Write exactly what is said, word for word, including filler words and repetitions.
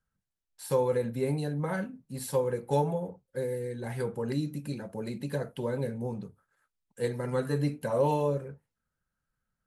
sobre el bien y el mal y sobre cómo eh, la geopolítica y la política actúan en el mundo. El manual del dictador,